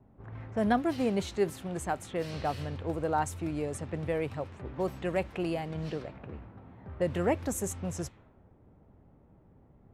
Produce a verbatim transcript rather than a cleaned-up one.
So a number of the initiatives from the South Australian government over the last few years have been very helpful, both directly and indirectly. The direct assistance is